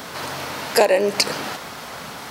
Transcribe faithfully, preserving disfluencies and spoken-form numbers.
current